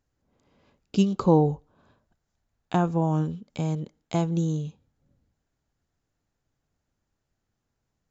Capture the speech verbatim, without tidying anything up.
Gingko Enervon and Avene